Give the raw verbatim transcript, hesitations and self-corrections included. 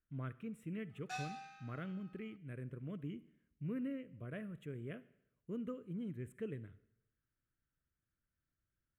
ᱢᱟᱨᱠᱤᱱ ᱥᱤᱱᱮᱴ ᱡᱚᱠᱷᱚᱱ ᱢᱟᱨᱟᱝ ᱢᱚᱱᱛᱨᱤ ᱱᱚᱨᱮᱱᱫᱨᱚ ᱢᱳᱫᱤ ᱢᱟᱹᱱᱮ ᱵᱟᱰᱟᱭ ᱦᱚᱪᱚᱭᱮᱭᱟ ᱩᱱᱫᱚ ᱤᱧᱤᱧ ᱨᱟᱹᱥᱠᱟᱹ ᱞᱮᱱᱟ ᱾